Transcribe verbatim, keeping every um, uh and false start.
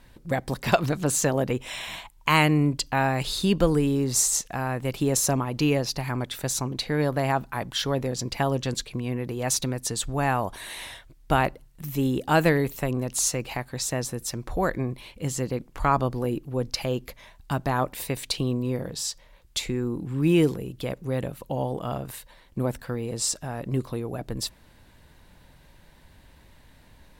replica of the facility. And uh, he believes uh, that he has some idea as to how much fissile material they have. I'm sure there's intelligence community estimates as well. But the other thing that Sig Hecker says that's important is that it probably would take about fifteen years to really get rid of all of North Korea's uh, nuclear weapons.